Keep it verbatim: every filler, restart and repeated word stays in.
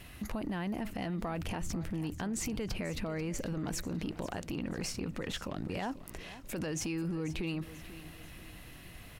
point nine F M, broadcasting from the unceded territories of the Musqueam people at the University of British Columbia. For those of you who are tuning in